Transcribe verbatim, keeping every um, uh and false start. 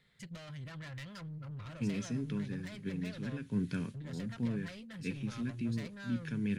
En ese entonces, Venezuela contaba con un poder legislativo bicameral.